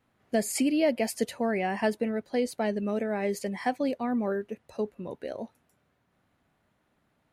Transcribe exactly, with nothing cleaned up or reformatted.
The Sedia Gestatoria has been replaced by the motorized and heavily armoured Popemobile.